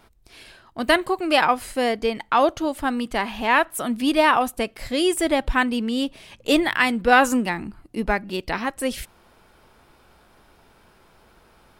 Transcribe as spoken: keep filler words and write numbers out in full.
Und dann gucken wir auf den Autovermieter Hertz und wie der aus der Krise der Pandemie in einen Börsengang übergeht. Da hat sich